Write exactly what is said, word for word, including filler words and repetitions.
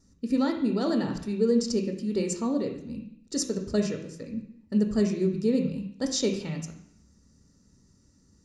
If you like me well enough to be willing to take a few days' holiday with me, just for the pleasure of the thing, and the pleasure you'll be giving me, let's shake hands on it.